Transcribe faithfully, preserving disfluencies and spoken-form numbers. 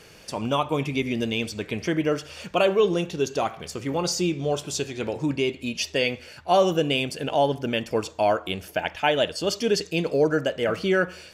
So I'm not going to give you the names of the contributors, but I will link to this document. So if you want to see more specifics about who did each thing, all of the names and all of the mentors are in fact highlighted. So let's do this in order that they are here.